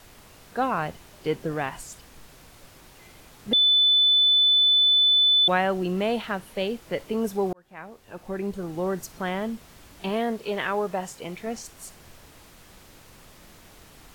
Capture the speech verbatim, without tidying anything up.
God did the rest. While we may have faith that things will work out according to the Lord's plan and in our best interests,